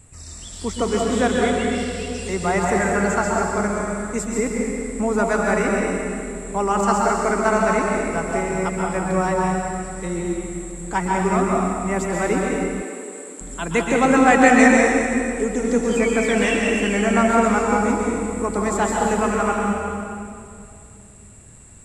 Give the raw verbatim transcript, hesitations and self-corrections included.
Post office পূজার বিল এই ভাইয়ের চ্যানেলটা সাবস্ক্রাইব করেন স্পিড মৌজা বেদবাড়ি ফলোয়ার সাবস্ক্রাইব করেন তাড়াতাড়ি যাতে আপনাদের দোয়ায় এই কাহিনীগুলো নিয়ে আসতে পারি। আর দেখতে পারলেন ভাই চ্যানেল ইউটিউবতে খুলছে একটা চ্যানেল, চ্যানেলের নাম সুলেমান কবি। প্রথমে সার্চ করলে পাবেন আমার